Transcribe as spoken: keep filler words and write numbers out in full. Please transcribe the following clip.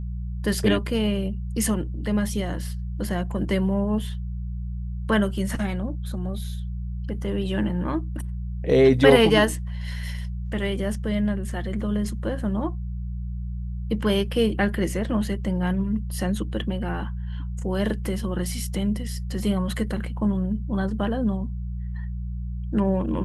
Entonces creo que, y son demasiadas, o sea, contemos, bueno, quién sabe, ¿no? Somos siete billones, ¿no? Eh, Pero yo, com- ellas, pero ellas pueden alzar el doble de su peso, ¿no? Y puede que al crecer, no sé, tengan, sean súper mega fuertes o resistentes. Entonces digamos que tal que con un- unas balas no, no, no